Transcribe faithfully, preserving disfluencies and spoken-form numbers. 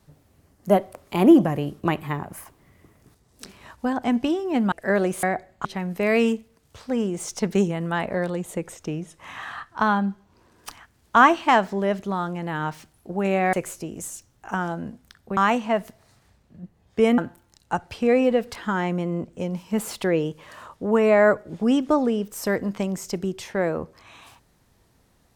that anybody might have. Well, and being in my early, which I'm very pleased to be in my early sixties, um, I have lived long enough where sixties, um, where I have been a period of time in, in history where we believed certain things to be true.